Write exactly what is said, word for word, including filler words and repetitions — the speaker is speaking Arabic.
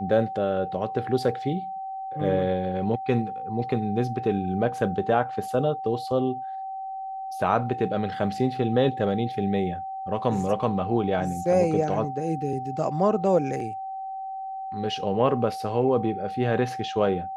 ده انت تحط فلوسك فيه. امم. آه، ممكن ممكن نسبة المكسب بتاعك في السنة توصل، ساعات بتبقى من خمسين في المية ل ثمانين في المية. رقم إز... رقم مهول يعني. انت ازاي ممكن يعني؟ تحط. ده ايه ده ده, ده قمار ده ولا ايه؟ مش قمار، بس هو بيبقى فيها ريسك شوية.